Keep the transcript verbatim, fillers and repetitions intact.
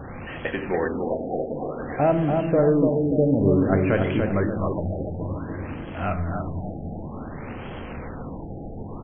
If it's more um, so I try to keep most of my um,